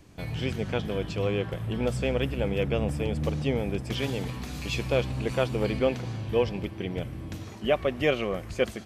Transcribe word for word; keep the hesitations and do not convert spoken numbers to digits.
В жизни каждого человека. Именно своим родителям я обязан своими спортивными достижениями и считаю, что для каждого ребенка должен быть пример. Я поддерживаю сердце